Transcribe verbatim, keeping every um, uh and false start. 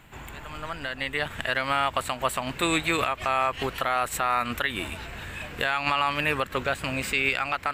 Oke teman-teman, dan ini dia R M A nol nol tujuh A K Putra Santri yang malam ini bertugas mengisi angkatan